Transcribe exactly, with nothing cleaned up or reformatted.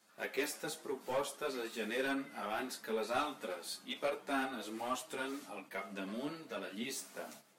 Aquestes propostes es generen abans que les altres i per tant es mostren al capdamunt de la llista.